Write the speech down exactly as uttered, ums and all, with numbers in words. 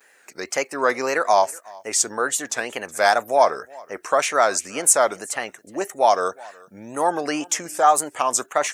They take the regulator off, they submerge their tank in a vat of water. They pressurize the inside of the tank with water, normally two thousand pounds of pressure